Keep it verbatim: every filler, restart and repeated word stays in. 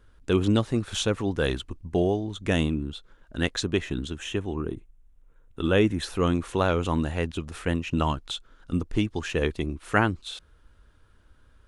There was nothing for several days but balls, games, and exhibitions of chivalry. The ladies throwing flowers on the heads of the French knights, and the people shouting, "France!"